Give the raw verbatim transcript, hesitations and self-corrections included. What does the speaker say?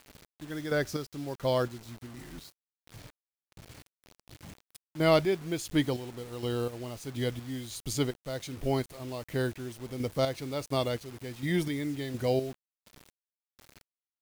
you're going to get access to more cards that you can use. Now, I did misspeak a little bit earlier when I said you had to use specific faction points to unlock characters within the faction. That's not actually the case. You use the in-game gold